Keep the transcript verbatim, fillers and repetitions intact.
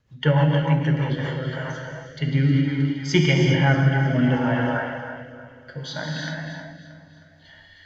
Don't think that those are shortcuts. To do secant, you have to do one divided by cosine.